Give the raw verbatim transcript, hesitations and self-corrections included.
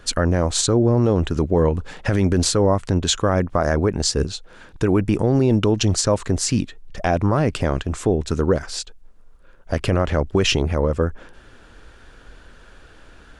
are now so well known to the world, having been so often described by eyewitnesses, that it would be only indulging self-conceit to add my account in full to the rest. I cannot help wishing, however,